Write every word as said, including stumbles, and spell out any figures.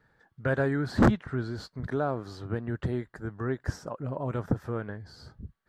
Better use heat-resistant gloves when you take the bricks out of the furnace.